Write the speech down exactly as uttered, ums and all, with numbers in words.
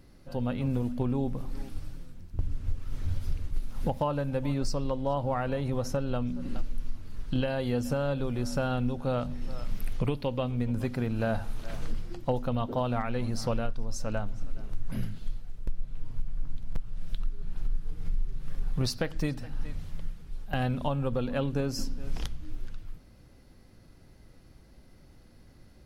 تطمئن القلوب وقال النبي صلى الله عليه وسلم لا يزال لسانك رطبا من ذكر الله أو كما قال عليه الصلاة والسلام. Respected and honorable elders,